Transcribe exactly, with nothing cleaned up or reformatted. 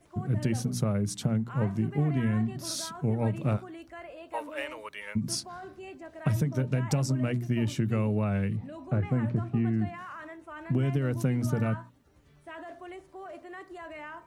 a decent sized chunk of the audience or of a of an audience, I think that that doesn't make the issue go away. I think if you, where there are things that are